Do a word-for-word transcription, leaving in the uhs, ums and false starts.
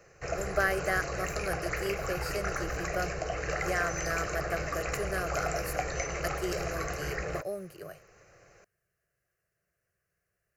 ꯃꯨꯝꯕꯥꯏꯗ ꯃꯐꯝ ꯑꯗꯨꯒꯤ ꯐꯦꯁꯟꯒꯤ ꯐꯤꯚꯝ ꯌꯥꯝꯅ ꯃꯇꯝꯒ ꯆꯨꯅꯕ ꯑꯃꯁꯨꯡ ꯑꯀꯦ ꯑꯃꯧꯒꯤ ꯃꯑꯣꯡꯒꯤ ꯑꯣꯏ꯫